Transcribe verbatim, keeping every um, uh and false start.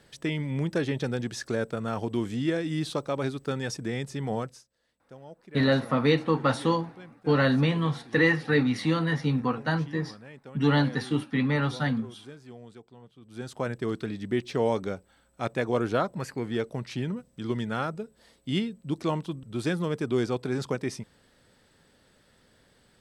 Tem muita gente andando de bicicleta na rodovia e isso acaba resultando em acidentes e mortes. El alfabeto pasó por al menos tres revisiones importantes durante sus primeros años. duzentos e quarenta e oito ali de Bertioga até Guarujá, com uma ciclovia contínua, iluminada, e do quilômetro duzentos e noventa e dois ao trezentos e quarenta e cinco.